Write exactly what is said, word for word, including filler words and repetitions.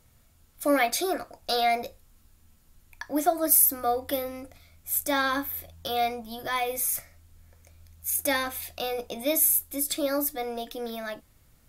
for my channel. And with all the smoke and stuff and you guys stuff, and this this channel's been making me like